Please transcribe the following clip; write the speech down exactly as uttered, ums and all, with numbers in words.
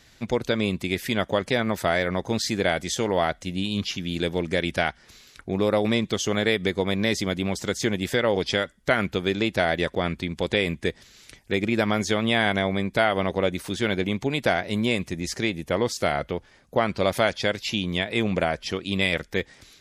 comportamenti che fino a qualche anno fa erano considerati solo atti di incivile volgarità. Un loro aumento suonerebbe come ennesima dimostrazione di ferocia, tanto velleitaria quanto impotente. Le grida manzoniane aumentavano con la diffusione dell'impunità e niente discredita lo Stato quanto la faccia arcigna e un braccio inerte.